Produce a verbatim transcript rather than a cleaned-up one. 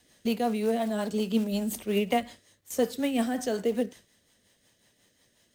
अनारकली का व्यू है, अनारकली की मेन स्ट्रीट है। सच में यहाँ चलते फिर